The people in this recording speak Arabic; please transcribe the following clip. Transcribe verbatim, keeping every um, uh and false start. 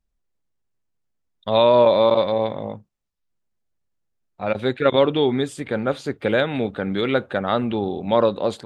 اه اه اه اه. على فكرة برضو ميسي كان نفس الكلام، وكان بيقول لك كان عنده مرض اصلا.